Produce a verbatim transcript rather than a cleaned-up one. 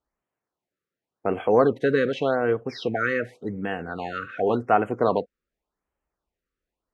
فالحوار ابتدى يا باشا يخش معايا في ادمان. انا حاولت على فكره